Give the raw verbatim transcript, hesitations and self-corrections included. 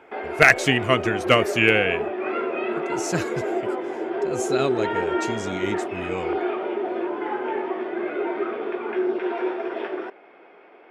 vaccine hunters dot c a. It does sound like, it does sound like a cheesy H B O.